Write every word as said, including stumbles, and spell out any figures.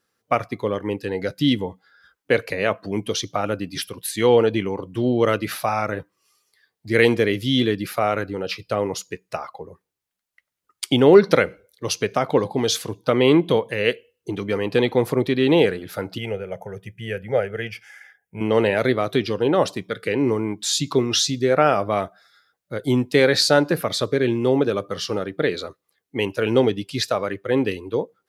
particolarmente negativo, perché appunto si parla di distruzione, di lordura, di fare, di rendere vile, di fare di una città uno spettacolo. Inoltre, lo spettacolo come sfruttamento è indubbiamente nei confronti dei neri. Il fantino della colotipia di Muybridge non è arrivato ai giorni nostri, perché non si considerava eh, interessante far sapere il nome della persona ripresa, mentre il nome di chi stava riprendendo